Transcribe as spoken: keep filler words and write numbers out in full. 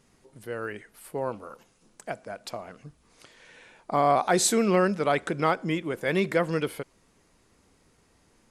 very former at that time. Uh, I soon learned that I could not meet with any government official